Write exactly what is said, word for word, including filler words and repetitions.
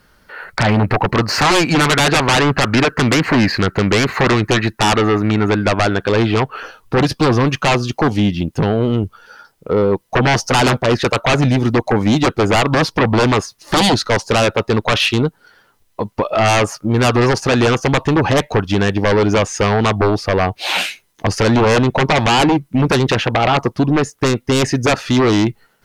caindo um pouco a produção, e, e na verdade a Vale em Itabira também foi isso, né? Também foram interditadas as minas ali da Vale naquela região por explosão de casos de Covid. Então, uh, como a Austrália é um país que já está quase livre do Covid, apesar dos problemas feios que a Austrália está tendo com a China, as mineradoras australianas estão batendo recorde, né, de valorização na bolsa lá australiana, enquanto a Vale, muita gente acha barata tudo, mas tem, tem esse desafio aí